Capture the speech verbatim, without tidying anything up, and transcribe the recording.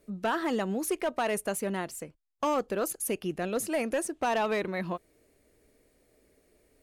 bajan la música para estacionarse. Otros se quitan los lentes para ver mejor.